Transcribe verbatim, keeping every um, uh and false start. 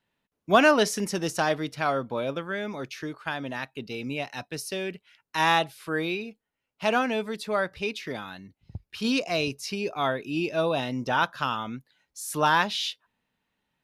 Want to listen to this Ivory Tower Boiler Room or True Crime in Academia episode ad-free? Head on over to our Patreon, P-A-T-R-E-O-N dot com slash